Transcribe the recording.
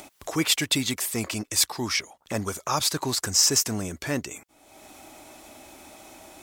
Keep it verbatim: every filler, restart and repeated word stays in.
Quick strategic thinking is crucial, and with obstacles consistently impending,